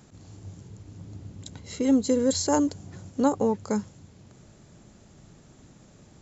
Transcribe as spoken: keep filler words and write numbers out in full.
фильм диверсант на окко